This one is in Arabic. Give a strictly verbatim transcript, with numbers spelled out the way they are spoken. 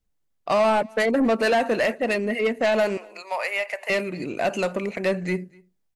اه عارفة لما طلع في الاخر ان هي فعلا الم... هي كانت هي اللي قاتلة كل الحاجات دي.